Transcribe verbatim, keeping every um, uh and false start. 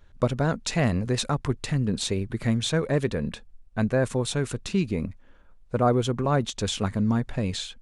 But about ten this upward tendency became so evident, and therefore so fatiguing, that I was obliged to slacken my pace.